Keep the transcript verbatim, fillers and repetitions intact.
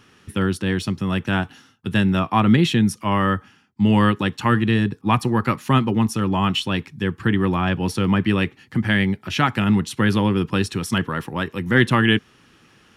Thursday or something like that. But then the automations are more like targeted, lots of work up front, but once they're launched, like they're pretty reliable. So it might be like comparing a shotgun, which sprays all over the place, to a sniper rifle, right? Like very targeted,